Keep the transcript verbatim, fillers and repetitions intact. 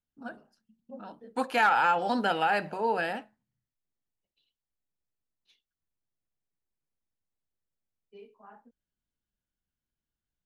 Porque a, a onda lá é boa, é?